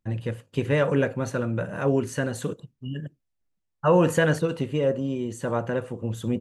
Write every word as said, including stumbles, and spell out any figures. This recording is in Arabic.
يعني كيف كفايه اقول لك مثلا بقى اول سنه سقت فيها اول سنه سقت فيها دي سبعة آلاف وخمسمائة